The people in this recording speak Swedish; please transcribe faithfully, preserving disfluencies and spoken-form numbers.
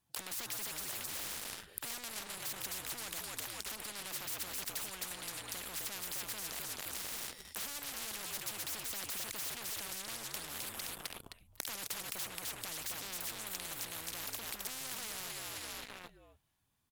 med sextio sekunder. En av männen som tog rekorden, han kunde då fast i tolv minuter och fem sekunder. Han ger då tipset för att försöka sluta en mountainbike. Alla tankar som hoppar liksom från den ena till den andra. Och det har jag